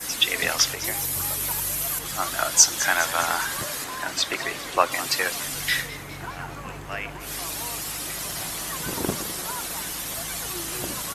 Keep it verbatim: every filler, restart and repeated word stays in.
It's a J B L speaker. Oh no, it's some kind of, uh, kind of speaker you can plug into it. Light.